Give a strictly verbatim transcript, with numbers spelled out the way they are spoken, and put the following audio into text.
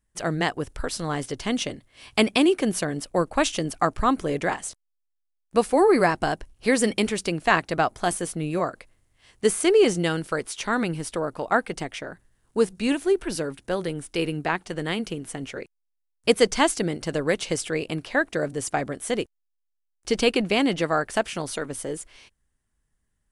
are met with personalized attention, and any concerns or questions are promptly addressed. Before we wrap up, here's an interesting fact about Plessis, New York. The city is known for its charming historical architecture, with beautifully preserved buildings dating back to the nineteenth century. It's a testament to the rich history and character of this vibrant city. To take advantage of our exceptional services,